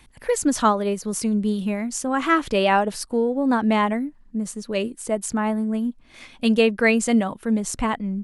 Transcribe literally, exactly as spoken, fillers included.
The Christmas holidays will soon be here, so a half-day out of school will not matter, Missus Waite said smilingly, and gave Grace a note for Miss Patton.